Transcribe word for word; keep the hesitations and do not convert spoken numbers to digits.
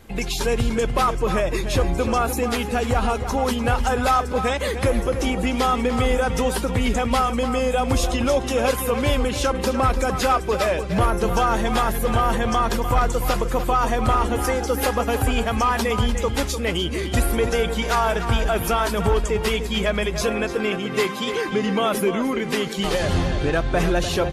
Dictionary में पाप है, शब्द माँ से मीठा यहाँ कोई ना अलाप है। गणपति भी माँ में मेरा, दोस्त भी है माँ में मेरा, मुश्किलों के हर समय में शब्द माँ का जाप है। माँ दवा है, माँ समा है, माँ खफा तो सब खफा है, माँ हंसे तो सब हंसी है, माँ नहीं तो कुछ नहीं। जिसमें देखी आरती अजान होते देखी है, मैंने जन्नत नहीं देखी, मेरी माँ जरूर देखी है। मेरा पहला शब्द